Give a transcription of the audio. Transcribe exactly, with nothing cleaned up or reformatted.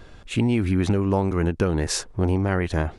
She knew he was no longer an Adonis when he married her.